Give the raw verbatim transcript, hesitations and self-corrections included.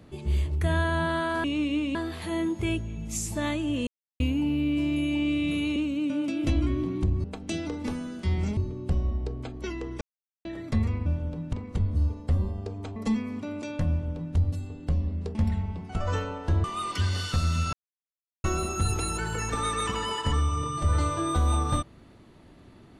家鄉的細